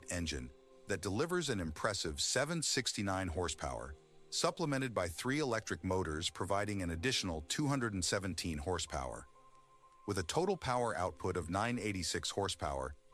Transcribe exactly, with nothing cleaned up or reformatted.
engine that delivers an impressive seven hundred sixty-nine horsepower, supplemented by three electric motors providing an additional two hundred seventeen horsepower. With a total power output of nine hundred eighty-six horsepower,